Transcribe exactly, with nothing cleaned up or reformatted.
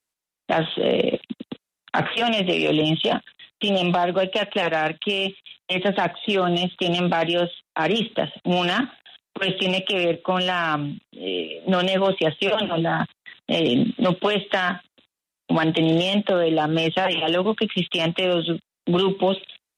las eh, acciones de violencia. Sin embargo, hay que aclarar que esas acciones tienen varios aristas. Una, pues tiene que ver con la eh, no negociación o la eh, no puesta o mantenimiento de la mesa de diálogo que existía entre los grupos